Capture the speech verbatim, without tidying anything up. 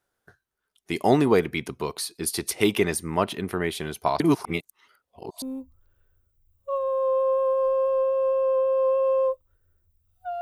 The only way to beat the books is to take in as much information as possible.